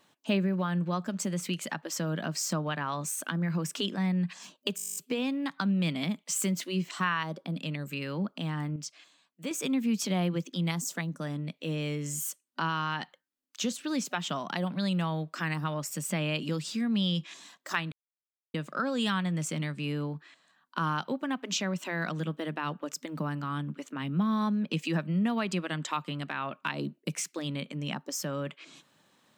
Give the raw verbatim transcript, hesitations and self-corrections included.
Hey everyone, welcome to this week's episode of So What Else? I'm your host, Caitlin. It's been a minute since we've had an interview, and this interview today with Ines Franklin is uh, just really special. I don't really know kind of how else to say it. You'll hear me kind of early on in this interview Uh, open up and share with her a little bit about what's been going on with my mom. If you have no idea what I'm talking about, I explain it in the episode.